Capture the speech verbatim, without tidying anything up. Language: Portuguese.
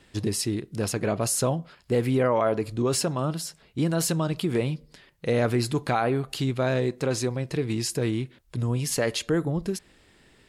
desse, dessa gravação. Deve ir ao ar daqui duas semanas. E na semana que vem é a vez do Caio, que vai trazer uma entrevista aí no Em Sete Perguntas.